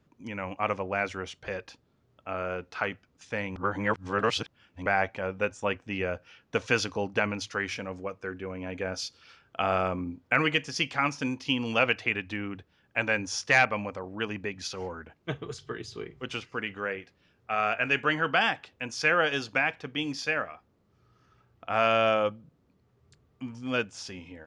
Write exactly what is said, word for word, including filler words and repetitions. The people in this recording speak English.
you know, out of a Lazarus pit uh, type thing. Bringing back. Uh, that's like the uh, the physical demonstration of what they're doing, I guess. Um, and we get to see Constantine levitate a dude and then stab him with a really big sword. It was pretty sweet. Which was pretty great. Uh, and they bring her back, and Sarah is back to being Sarah. Uh, let's see here.